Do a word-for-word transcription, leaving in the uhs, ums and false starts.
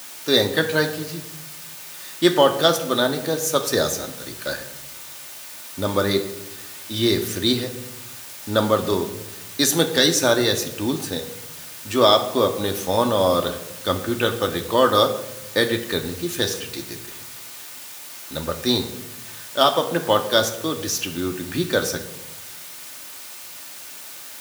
تو anchor try کیجیے. یہ پوڈ کاسٹ بنانے کا سب سے آسان طریقہ ہے. نمبر ایک، یہ فری ہے. نمبر دو، اس میں کئی سارے ایسی ٹولز ہیں جو آپ کو اپنے فون اور کمپیوٹر پر ریکارڈ اور ایڈٹ کرنے کی فیسلٹی دیتے ہیں. نمبر تین، آپ اپنے پوڈ کاسٹ کو ڈسٹریبیوٹ بھی کر سکتے ہیں.